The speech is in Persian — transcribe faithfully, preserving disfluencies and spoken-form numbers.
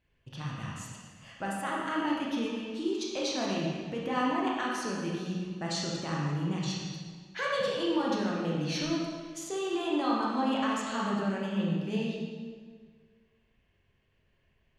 کرده است و سم البته که هیچ اشاره‌ای به درمان افسردگی و شوک درمانی نشد. همین که این ماجرا ملی شد، سیل نامه‌های از هواداران همینگوی